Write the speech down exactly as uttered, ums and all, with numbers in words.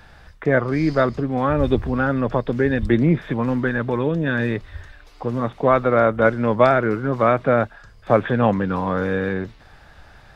che arriva al primo anno dopo un anno fatto bene, benissimo, non bene a Bologna, e con una squadra da rinnovare o rinnovata fa il fenomeno. Eh,